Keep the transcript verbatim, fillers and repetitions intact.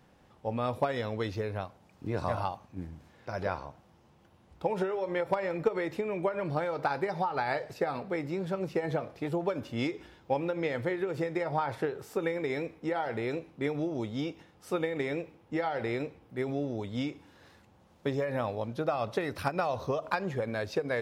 我们欢迎魏先生。你好。你好。嗯，大家好。同时，我们也欢迎各位听众、观众朋友打电话来向魏京生先生提出问题。我们的免费热线电话是四零零一二零零五五一四零零一二零零五五一。魏先生，我们知道这谈到核安全呢，现在